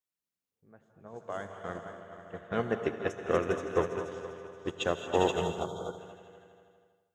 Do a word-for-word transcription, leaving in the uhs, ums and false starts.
You must know by heart the Hermetic astrology books, which are four in number.